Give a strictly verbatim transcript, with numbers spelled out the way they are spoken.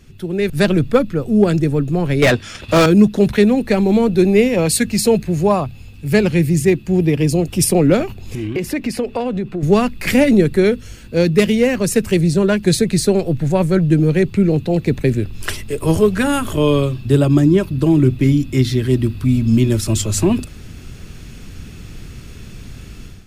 tourner vers le peuple ou un développement réel. Euh, nous comprenons qu'à un moment donné, euh, ceux qui sont au pouvoir veulent réviser pour des raisons qui sont leurs, mmh. et ceux qui sont hors du pouvoir craignent que euh, derrière cette révision-là, que ceux qui sont au pouvoir veulent demeurer plus longtemps que prévu. Et au regard euh, de la manière dont le pays est géré depuis mille neuf cent soixante,